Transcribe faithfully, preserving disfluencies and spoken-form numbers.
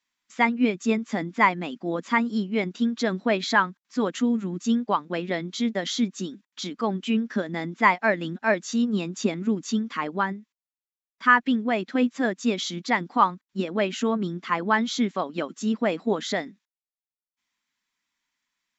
三月间曾在美国参议院听证会上做出如今广为人知的示警，指共军可能在二零二七年前入侵台湾。他并未推测届时战况，也未说明台湾是否有机会获胜。